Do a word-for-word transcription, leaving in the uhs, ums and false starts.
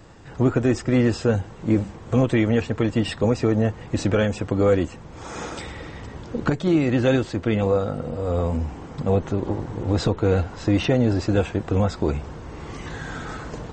выхода из кризиса и внутри- и внешнеполитического мы сегодня и собираемся поговорить. Какие резолюции приняло э, вот, высокое совещание, заседавшее под Москвой?